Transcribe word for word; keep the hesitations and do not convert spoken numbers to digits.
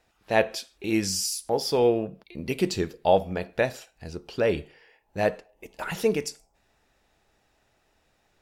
that is also indicative of Macbeth as a play. That it, I think it's